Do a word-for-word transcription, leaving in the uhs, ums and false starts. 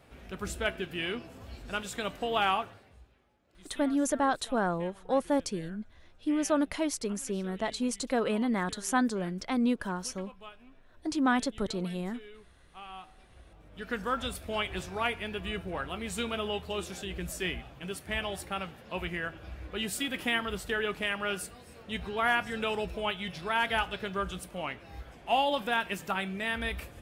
the perspective view, and I'm just going to pull out. When he was about twelve or thirteen, he was on a coasting steamer that used to go in and out of Sunderland and Newcastle, and he might have put in here. Your convergence point is right in the viewport. Let me zoom in a little closer so you can see. And this panel's kind of over here. But you see the camera, the stereo cameras. You grab your nodal point, you drag out the convergence point. All of that is dynamic